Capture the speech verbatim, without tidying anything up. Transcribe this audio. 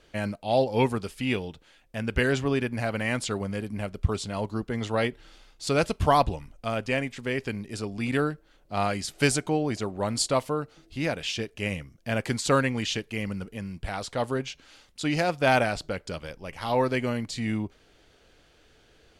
and all over the field. And the Bears really didn't have an answer when they didn't have the personnel groupings right. So that's a problem. Uh, Danny Trevathan is a leader. Uh, he's physical. He's a run stuffer. He had a shit game and a concerningly shit game in the in pass coverage. So you have that aspect of it. Like, how are they going to